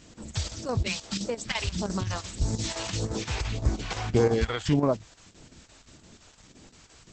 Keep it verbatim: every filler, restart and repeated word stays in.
COPE. Estar informado. Te resumo la